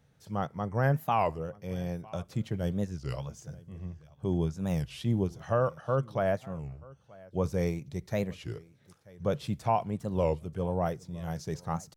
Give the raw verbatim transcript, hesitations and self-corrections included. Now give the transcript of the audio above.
It's my, my grandfather and a teacher named Missus Ellison, mm-hmm. who was, man, she was, her, her classroom was a dictatorship. But she taught me to love the Bill of Rights in the United States Constitution.